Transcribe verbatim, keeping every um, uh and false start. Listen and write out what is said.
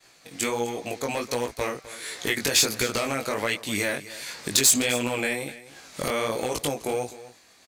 जो मुकम्मल तौर पर एक दहशतगर्दाना कार्रवाई की है, जिसमें उन्होंने औरतों को